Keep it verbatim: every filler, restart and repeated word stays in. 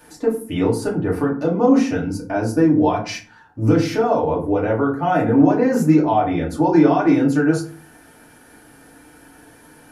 to feel some different emotions as they watch the show of whatever kind. And what is the audience? Well, the audience are just